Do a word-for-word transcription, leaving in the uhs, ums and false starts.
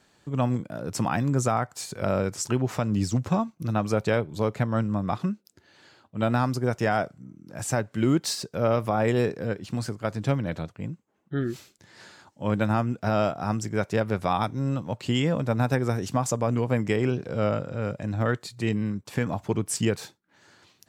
genommen äh, zum einen gesagt, äh, das Drehbuch fanden die super. Und dann haben sie gesagt, ja, soll Cameron mal machen. Und dann haben sie gesagt, ja, es ist halt blöd, äh, weil äh, ich muss jetzt gerade den Terminator drehen. Mhm. Und dann haben äh, haben sie gesagt, ja, wir warten, okay. Und dann hat er gesagt, ich mache es aber nur, wenn Gale äh, and Hurt den Film auch produziert.